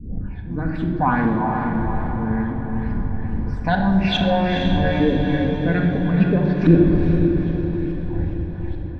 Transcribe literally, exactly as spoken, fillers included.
zachwycają. Staram się, staram komunikować.